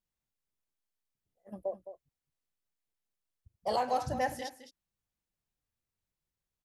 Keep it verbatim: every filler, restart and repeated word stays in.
Ela gosta de assistir